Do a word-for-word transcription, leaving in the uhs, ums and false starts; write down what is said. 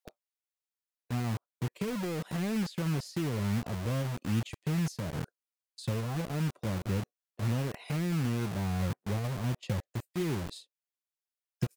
Now, the cable hangs from the ceiling above each pin setter, so I unplugged it and let it hang nearby while I checked the fuse. The